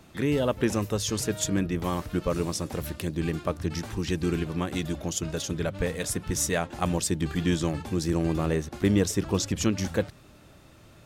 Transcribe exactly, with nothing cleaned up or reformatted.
Gré à la présentation cette semaine devant le Parlement centrafricain de l'impact du projet de relèvement et de consolidation de la paix R C P C A amorcé depuis deux ans. Nous irons dans les premières circonscriptions du quatre